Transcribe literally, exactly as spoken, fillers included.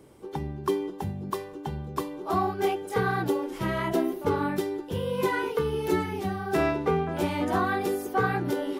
Old MacDonald had a farm, E I E I O, and on his farm he